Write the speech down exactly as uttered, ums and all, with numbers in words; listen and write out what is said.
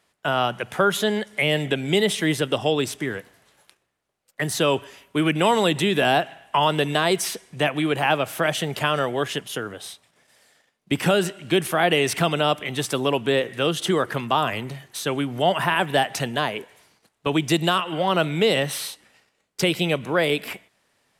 uh, the person and the ministries of the Holy Spirit. And so we would normally do that on the nights that we would have a Fresh Encounter worship service. Because Good Friday is coming up in just a little bit, those two are combined, so we won't have that tonight. But we did not want to miss taking a break